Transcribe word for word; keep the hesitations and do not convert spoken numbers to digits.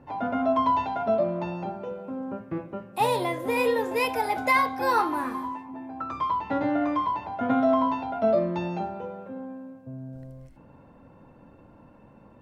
Έλα, θέλω δέκα λεπτά ακόμα.